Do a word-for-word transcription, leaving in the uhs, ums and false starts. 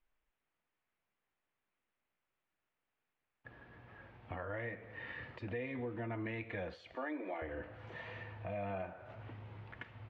All right, today we're gonna make a spring wire. Uh,